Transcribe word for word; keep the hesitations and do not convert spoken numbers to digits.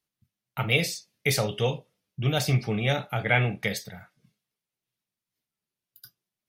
A més, és autor d'una simfonia a gran orquestra.